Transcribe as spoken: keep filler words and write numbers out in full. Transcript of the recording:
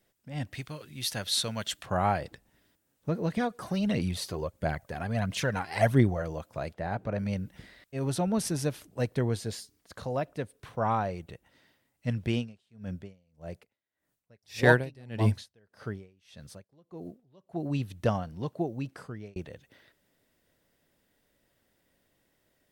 Man, people used to have so much pride. Look, look how clean it used to look back then. I mean, I'm sure not everywhere looked like that, but I mean, it was almost as if like there was this collective pride in being a human being, like like shared identity amongst their creations. Like, look, look what we've done. Look what we created.